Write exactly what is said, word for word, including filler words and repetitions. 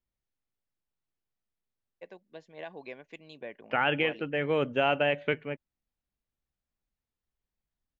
ये तो बस मेरा हो गया, मैं फिर नहीं बैठूंगा टारगेट तो कॉलेज। देखो ज्यादा एक्सपेक्ट में।